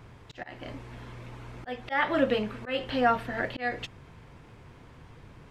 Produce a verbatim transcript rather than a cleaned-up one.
dragon. Like, that would have been great payoff for her character.